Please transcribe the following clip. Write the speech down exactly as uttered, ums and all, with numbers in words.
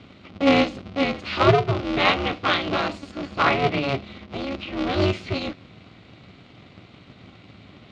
There's, there's a ton of magnifying glass in society, and you can really see